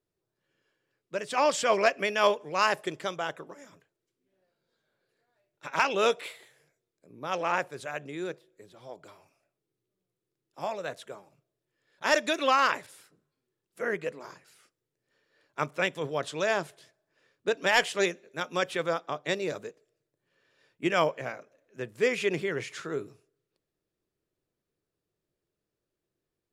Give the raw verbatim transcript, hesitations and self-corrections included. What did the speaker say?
But it's also let me know life can come back around. I look, my life as I knew it is all gone. All of that's gone. I had a good life, very good life. I'm thankful for what's left, but actually not much of uh, any of it. You know, uh, the vision here is true.